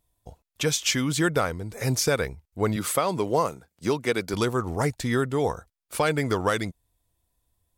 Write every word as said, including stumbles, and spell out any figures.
Just choose your diamond and setting. When you've found the one, you'll get it delivered right to your door. Finding the right